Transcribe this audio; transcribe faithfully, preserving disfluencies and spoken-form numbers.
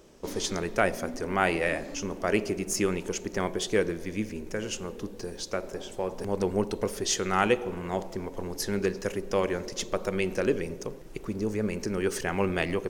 Professionalità, infatti ormai è, sono parecchie edizioni che ospitiamo a Peschiera del V V Vintage, sono tutte state svolte in modo molto professionale, con un'ottima promozione del territorio anticipatamente all'evento, e quindi ovviamente noi offriamo il meglio che